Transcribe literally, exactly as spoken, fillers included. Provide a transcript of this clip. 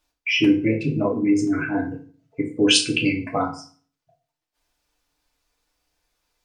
She regretted not raising her hand. They forced the game class.